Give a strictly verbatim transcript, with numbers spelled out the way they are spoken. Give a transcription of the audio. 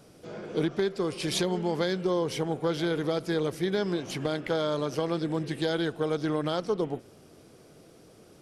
Ripeto, ci stiamo muovendo, siamo quasi arrivati alla fine, ci manca la zona di Montichiari e quella di Lonato. Dopo